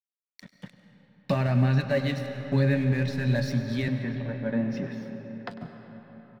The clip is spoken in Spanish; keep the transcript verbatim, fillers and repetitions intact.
Para más detalles pueden verse las siguientes referencias.